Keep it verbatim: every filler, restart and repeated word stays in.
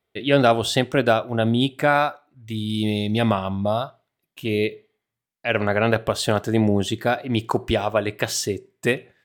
io andavo sempre da un'amica di mia mamma che era una grande appassionata di musica e mi copiava le cassette